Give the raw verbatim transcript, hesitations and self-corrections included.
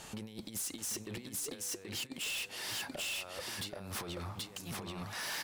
gini is is is is a huge uh, ujian for you for you